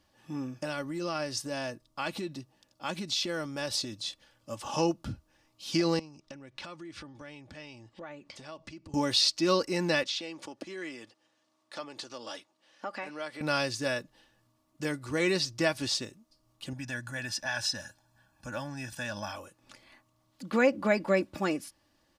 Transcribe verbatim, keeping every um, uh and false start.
Hmm. And I realized that I could I could share a message of hope, healing, and recovery from brain pain, right, to help people who are still in that shameful period come into the light. Okay. And recognize that their greatest deficit can be their greatest asset, but only if they allow it. Great, great, great points.